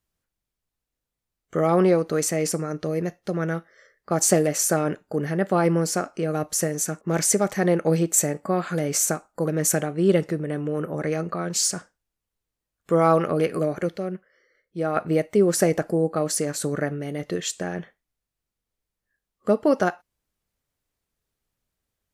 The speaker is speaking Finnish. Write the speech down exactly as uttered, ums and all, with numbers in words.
Brown joutui seisomaan toimettomana, katsellessaan, kun hänen vaimonsa ja lapsensa marssivat hänen ohitseen kahleissa kolmesataaviisikymmentä muun orjan kanssa. Brown oli lohduton ja vietti useita kuukausia surren menetystään. Lopulta